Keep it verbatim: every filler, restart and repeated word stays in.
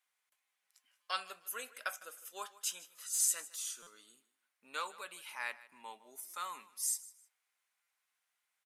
On the brink of the fourteenth century, nobody had mobile phones.